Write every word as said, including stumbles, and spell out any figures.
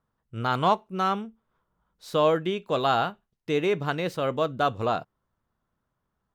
নানক নাম চঢ় দি ক'লা তেৰে ভানে চৰবত দা ভলা